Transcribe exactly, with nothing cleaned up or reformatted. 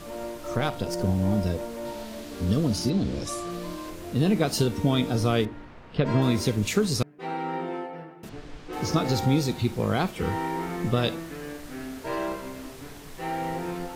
crap that's going on that no one's dealing with. And then it got to the point, as I kept going to these different churches, it's not just music people are after, but